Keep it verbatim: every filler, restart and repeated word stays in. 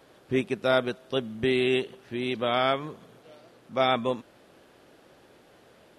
في كتاب الطب في باب باب